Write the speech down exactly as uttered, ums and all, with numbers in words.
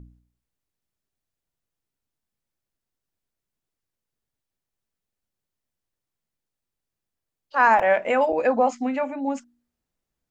Cara, eu, eu gosto muito de ouvir música